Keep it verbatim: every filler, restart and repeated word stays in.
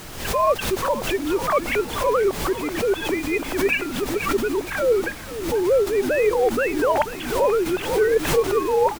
The contents of functions follow pretty closely the instructions of the criminal code, although they may or may not follow the spirit of the law.